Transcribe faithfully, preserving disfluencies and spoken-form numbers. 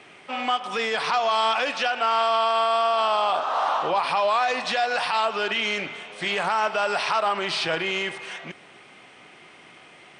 مقضي حوائجنا وحوائج الحاضرين في هذا الحرم الشريف.